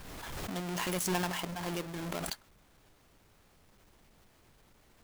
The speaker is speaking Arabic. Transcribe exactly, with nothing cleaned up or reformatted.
من الحاجات اللي انا بحبها جدا برضه.